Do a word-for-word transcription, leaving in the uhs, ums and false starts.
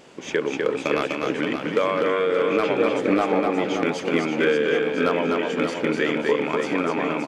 și el un personaj public, dar n-am avut niciun schimb de informații, n-am